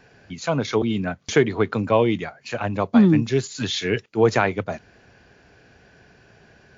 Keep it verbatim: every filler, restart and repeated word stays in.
以上的收益呢，税率会更高一点，是按照百分之四十多加一个百分。